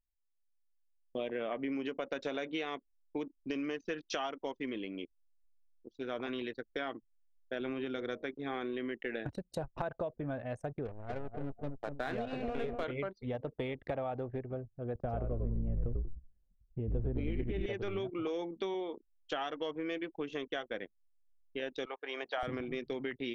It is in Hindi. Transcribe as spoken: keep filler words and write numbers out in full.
पर अभी मुझे पता चला कि आपको दिन में सिर्फ चार कॉफी मिलेंगी, उससे ज्यादा नहीं ले सकते आप। पहले मुझे लग रहा था कि हाँ अनलिमिटेड है। अच्छा चार कॉपी में ऐसा क्यों है यार? वो तो मतलब पता या नहीं तो इन्होंने पे, पेट पर्पस या तो पेट करवा दो फिर बस, अगर चार कॉपी नहीं है तो। ये तो फिर मुझे भीड़ के लिए दिक्कत तो हुई ना। लोग लोग तो चार कॉफी में भी खुश हैं, क्या करें। क्या चलो फ्री में चार मिल रही है तो भी ठीक